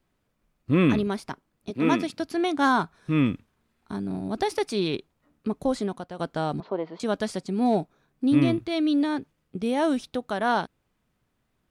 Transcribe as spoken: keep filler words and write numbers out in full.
ありました、うんえっと、まず一つ目が、うん、あの私たち、まあ、講師の方々もそうですし私たちも人間ってみんな出会う人から